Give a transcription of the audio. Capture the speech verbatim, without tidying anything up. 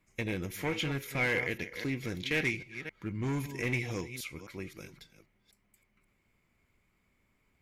and an unfortunate fire at the Cleveland jetty removed any hopes for Cleveland.